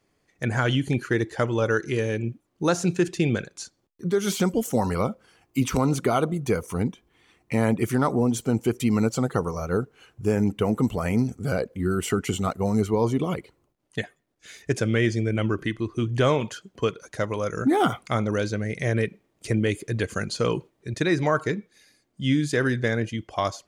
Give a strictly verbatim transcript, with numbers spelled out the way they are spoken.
and how you can create a cover letter in less than fifteen minutes. There's a simple formula. Each one's got to be different. And if you're not willing to spend fifteen minutes on a cover letter, then don't complain that your search is not going as well as you'd like. Yeah. It's amazing the number of people who don't put a cover letter yeah. on the resume, and it can make a difference. So in today's market, use every advantage you possibly